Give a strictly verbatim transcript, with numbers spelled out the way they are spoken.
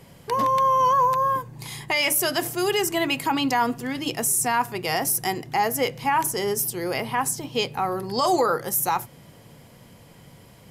Okay, so the food is going to be coming down through the esophagus, and as it passes through, it has to hit our lower esophagus.